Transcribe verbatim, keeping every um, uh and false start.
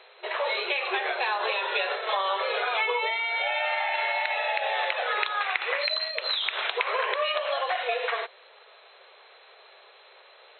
Okay, I'm Sally. I'm Beth's mom.